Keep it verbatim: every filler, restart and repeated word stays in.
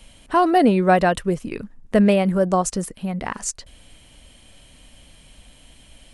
"How many ride out with you?" the man who had lost his hand asked.